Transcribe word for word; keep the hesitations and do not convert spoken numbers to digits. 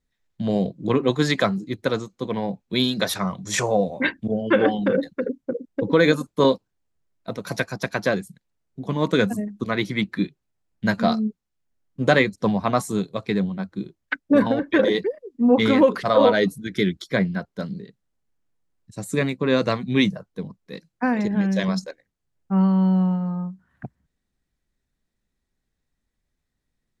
もうご、ろくじかん言ったらずっとこのウィーンガシャン、ブショー、ボンボンみたいな。これがずっと、あとカチャカチャカチャですね。この音がずっと鳴り響く。なんか、うん、誰とも話すわけでもなく、ワンオペで永遠とから笑い続ける機会になったんで、さすがにこれはだ無理だって思って、はいはい、やめちゃいましたね。ああ。